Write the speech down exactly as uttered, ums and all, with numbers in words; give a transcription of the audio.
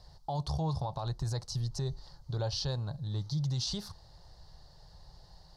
Entre autres, on va parler de tes activités de la chaîne Les Geeks des Chiffres.